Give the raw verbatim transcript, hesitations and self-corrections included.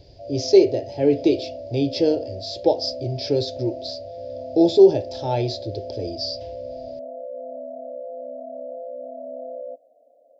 He said that heritage, nature and sports interest groups also have ties to the place.